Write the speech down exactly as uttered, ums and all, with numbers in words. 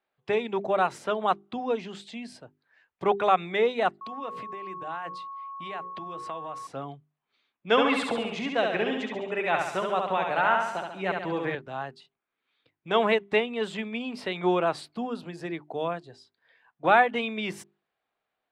Tenho no coração a tua justiça, proclamei a tua fidelidade e a tua salvação. Não escondi da grande congregação a tua graça e a tua verdade. Não retenhas de mim, Senhor, as tuas misericórdias. Guardem-me